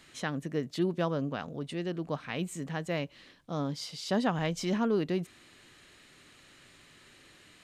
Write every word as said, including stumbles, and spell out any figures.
像这个植物标本馆，我觉得如果孩子他在呃小小孩，其实他如果对